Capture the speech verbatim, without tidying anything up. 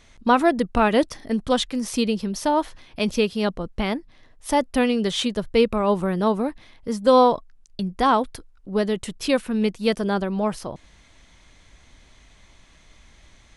Mavra departed, and Plushkin, seating himself and taking up a pen, sat turning the sheet of paper over and over, as though in doubt whether to tear from it yet another morsel.